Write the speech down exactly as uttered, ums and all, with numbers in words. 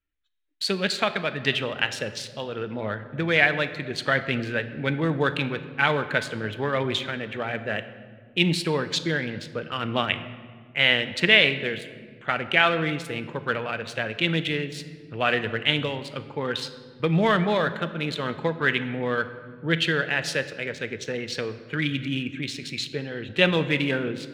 So let's talk about the digital assets a little bit more. The way I like to describe things is that when we're working with our customers, we're always trying to drive that in-store experience, but online. And today, there's product galleries. They incorporate a lot of static images, a lot of different angles, of course. But more and more companies are incorporating more richer assets, I guess I could say. So three D, three sixty spinners, demo videos,